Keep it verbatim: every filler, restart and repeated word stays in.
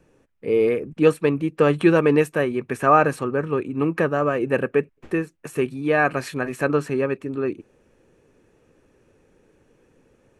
eh, Dios bendito, ayúdame en esta y empezaba a resolverlo y nunca daba y de repente seguía racionalizando, seguía metiéndole